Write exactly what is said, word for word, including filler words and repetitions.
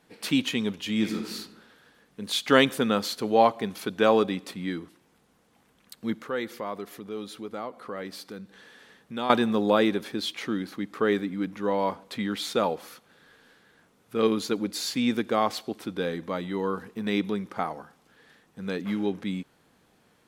teaching of Jesus and strengthen us to walk in fidelity to you. We pray, Father, for those without Christ and not in the light of his truth. We pray that you would draw to yourself those that would see the gospel today by your enabling power, and that you will be